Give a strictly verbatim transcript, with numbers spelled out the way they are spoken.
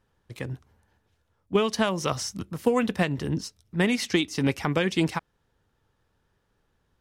Will tells us that before independence, many streets in the Cambodian capital